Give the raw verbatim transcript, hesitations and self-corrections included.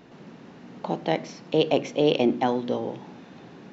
Kotex A X A and Aldo